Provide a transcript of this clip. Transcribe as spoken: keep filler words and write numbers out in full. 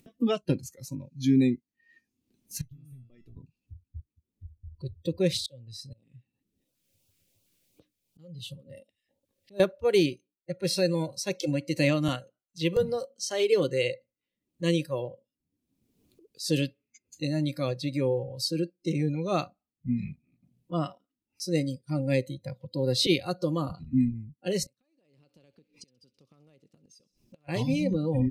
があったんですか、そのじゅうねん先の先輩とか。グッドクエスチョンですね。なんでしょうね。やっぱり、やっぱりその、さっきも言ってたような、自分の裁量で何かをする、で何か授業をするっていうのが、うん、まあ、常に考えていたことだし、あとまあ、うん、あれですね、海外で働くっていうのをずっと考えてたんですよ。だから アイビーエム を